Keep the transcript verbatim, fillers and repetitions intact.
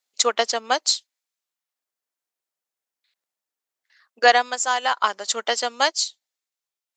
छोटा चम्मच। गरम मसाला आधा छोटा चम्मच।